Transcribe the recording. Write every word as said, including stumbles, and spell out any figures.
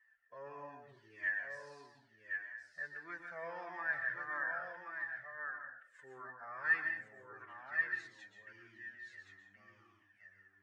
Oh yes, oh yes, and with all my heart, all my heart, for I know what it is to be.